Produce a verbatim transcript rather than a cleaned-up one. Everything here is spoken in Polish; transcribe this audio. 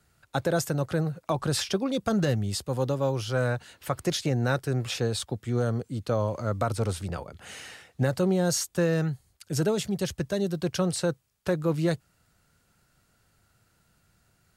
A teraz ten okres, okres, szczególnie pandemii, spowodował, że faktycznie na tym się skupiłem i to bardzo rozwinąłem. Natomiast e, zadałeś mi też pytanie dotyczące tego, w jak